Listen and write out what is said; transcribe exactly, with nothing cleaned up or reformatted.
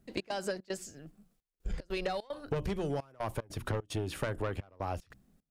because of just because we know him. Well, people want offensive coaches. Frank Reich had a lot of